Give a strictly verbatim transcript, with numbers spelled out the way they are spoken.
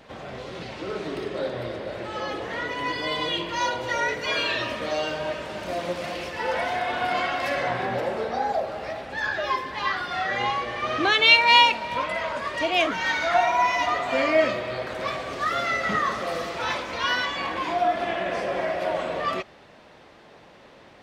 Come on, Eric! Get in. Stay in.